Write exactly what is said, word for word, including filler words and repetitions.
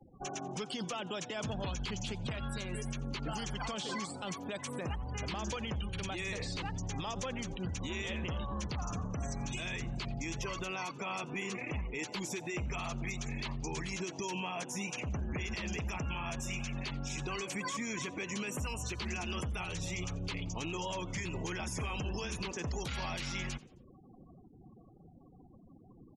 Looking bad or devil or trick curtains. Louis Vuitton shoes and flexing. My body do to my yeah. section. My body do. Yeah. Hey, il tire dans la cabine et tout se décapite. Bolide automatique, B M et quatre-matique. J'suis dans le futur, j'ai perdu mes sens, j'ai plus la nostalgie. On n'aura aucune relation amoureuse, non t'es trop fragile.